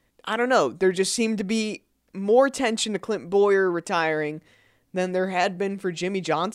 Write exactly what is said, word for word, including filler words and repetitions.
I don't know, there just seemed to be more attention to Clint Bowyer retiring than there had been for Jimmy Johnson.